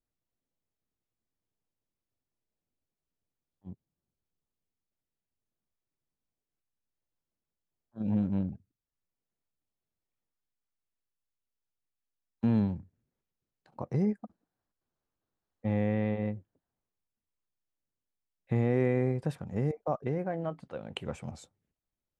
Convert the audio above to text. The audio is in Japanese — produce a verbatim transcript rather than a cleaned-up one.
うん。うんうんうん。うん。なんか映画へえ。へえ、確かに映画映画になってたような気がします。